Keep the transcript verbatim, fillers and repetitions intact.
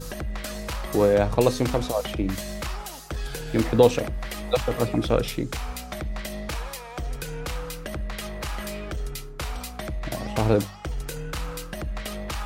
وهخلص يوم خمسة وعشرين، يوم حداشر حداشر خمسة وعشرين شهر